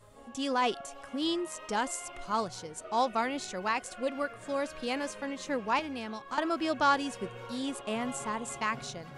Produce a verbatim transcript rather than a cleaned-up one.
Delight cleans, dusts, polishes all varnished or waxed woodwork floors, pianos, furniture, white enamel, automobile bodies with ease and satisfaction.